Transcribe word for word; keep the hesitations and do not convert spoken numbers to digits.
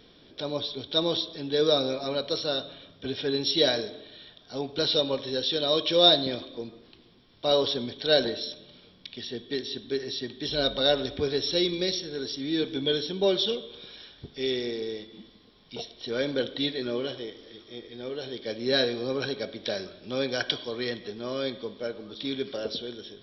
Estamos, lo estamos endeudando a una tasa preferencial, a un plazo de amortización a ocho años, con pagos semestrales que se, se, se empiezan a pagar después de seis meses de recibido el primer desembolso, eh, y se va a invertir en obras de, en obras de calidad, en obras de capital, no en gastos corrientes, no en comprar combustible, pagar sueldos, etcétera.